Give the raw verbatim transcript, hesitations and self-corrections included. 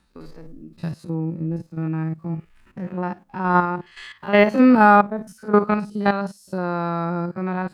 spousta času investovaná jako takhle. A, ale já jsem uh, pak s okolností dělala s uh, kamarádkou